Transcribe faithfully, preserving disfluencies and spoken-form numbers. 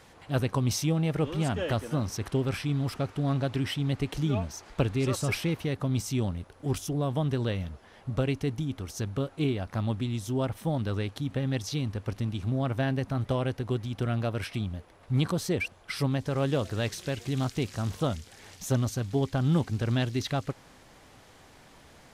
Edhe Komisioni Evropian ka thënë se këto vërshime u shkaktuan nga ndryshimet e klimës, përderisa shefja e Komisionit, Ursula von der Leyen, bëri të ditur se B E-ja ka mobilizuar fonde dhe ekipe emergjente për të ndihmuar vendet anëtare të goditura nga vërshimet. Njëkohësisht, shumë meteorolog dhe ekspert klimatik kanë thënë se nëse bota nuk ndërmerr diçka për